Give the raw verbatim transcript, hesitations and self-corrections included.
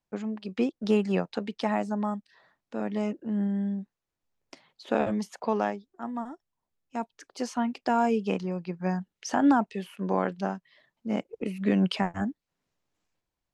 gibi geliyor. Tabii ki her zaman böyle ım, söylemesi kolay ama yaptıkça sanki daha iyi geliyor gibi. Sen ne yapıyorsun bu arada? Ne üzgünken?